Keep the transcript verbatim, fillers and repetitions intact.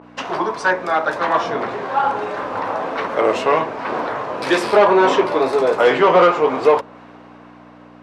Буду писать на такой машинке. Хорошо. Без права на ошибку называется. А еще хорошо.